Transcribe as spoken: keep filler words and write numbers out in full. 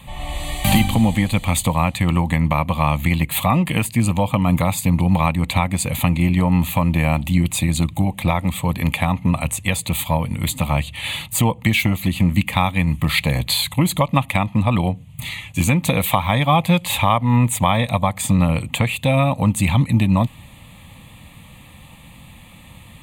Die promovierte Pastoraltheologin Barbara Welig-Frank ist diese Woche mein Gast im Domradio Tagesevangelium von der Diözese Gurk-Klagenfurt in Kärnten als erste Frau in Österreich zur bischöflichen Vikarin bestellt. Grüß Gott nach Kärnten, hallo. Sie sind äh, verheiratet, haben zwei erwachsene Töchter und Sie haben in den